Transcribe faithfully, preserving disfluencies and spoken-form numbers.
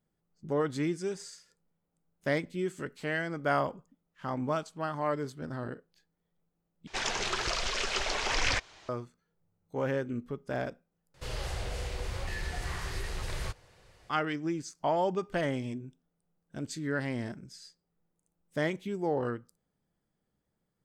Lord Jesus, thank you for caring about how much my heart has been hurt. Go ahead and put that. I release all the pain into your hands. Thank you, Lord,